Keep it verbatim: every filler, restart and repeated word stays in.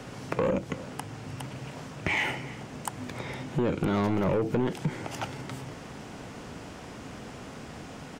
Yep, now I'm going to open it.